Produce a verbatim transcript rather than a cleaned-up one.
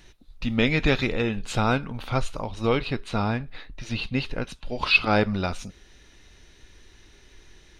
Die Menge der reellen Zahlen umfasst auch solche Zahlen, die sich nicht als Bruch schreiben lassen.